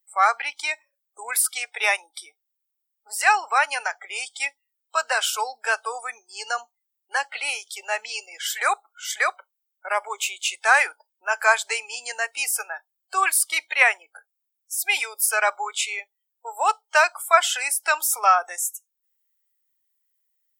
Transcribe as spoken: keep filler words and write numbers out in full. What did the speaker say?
фабрики «Тульские пряники». Взял Ваня наклейки, подошел к готовым минам. Наклейки на мины шлеп, шлеп. Рабочие читают, на каждой мине написано «Тульский пряник». Смеются рабочие. Вот так фашистам сладость.